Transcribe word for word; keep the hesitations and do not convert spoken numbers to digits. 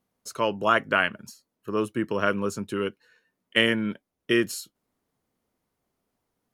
It's called Black Diamonds, for those people who hadn't listened to it. And it's